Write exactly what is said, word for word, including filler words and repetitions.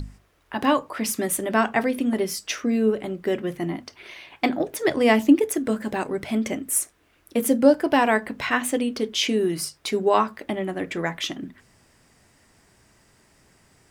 about Christmas and about everything that is true and good within it. And ultimately, I think it's a book about repentance. It's a book about our capacity to choose to walk in another direction.